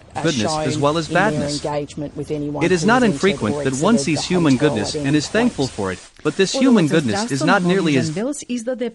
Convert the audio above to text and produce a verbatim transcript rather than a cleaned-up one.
goodness as well as badness. It is not infrequent that one sees human goodness and is thankful for it, but this human goodness is not nearly as